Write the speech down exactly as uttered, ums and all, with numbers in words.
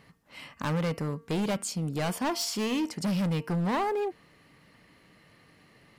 아무래도 매일 아침 여섯 시 조장현의 굿모닝